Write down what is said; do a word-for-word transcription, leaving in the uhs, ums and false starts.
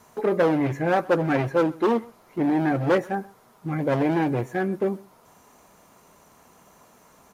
protagonizada por Marisol Tur, Jimena Blesa, Magdalena de Santo,